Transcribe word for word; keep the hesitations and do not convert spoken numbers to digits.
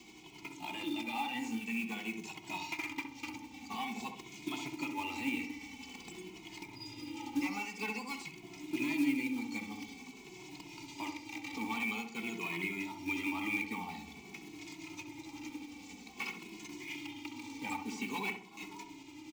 अरे लगा रहे हैं जिंदगी गाड़ी को धक्का। काम बहुत मशक्कत वाला है ये। मैं मदद कर दूं कुछ? नहीं नहीं नहीं मैं कर रहा हूँ। और तुम्हारी मदद करने तो आया नहीं हुआ, मुझे मालूम है क्यों आया। क्या आप कुछ सीखोगे?